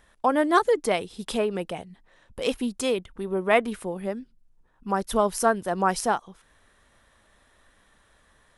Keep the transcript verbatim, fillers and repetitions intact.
On another day he came again, but if he did, we were ready for him, my twelve sons and myself.